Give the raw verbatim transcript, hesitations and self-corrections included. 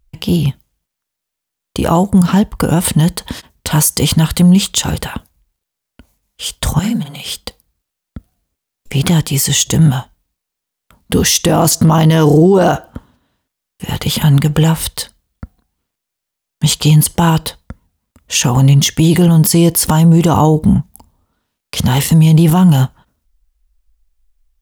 Geh. Die Augen halb geöffnet, taste ich nach dem Lichtschalter. Ich träume nicht. Wieder diese Stimme. Du störst meine Ruhe, werde ich angeblafft. Ich gehe ins Bad, schaue in den Spiegel und sehe zwei müde Augen, kneife mir in die Wange.